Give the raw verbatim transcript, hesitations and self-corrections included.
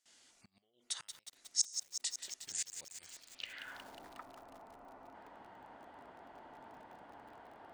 multi-site viewing.